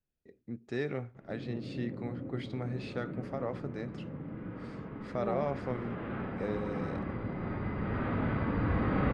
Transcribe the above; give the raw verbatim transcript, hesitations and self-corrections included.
inteiro, a gente co- costuma rechear com farofa dentro. Farofa, é,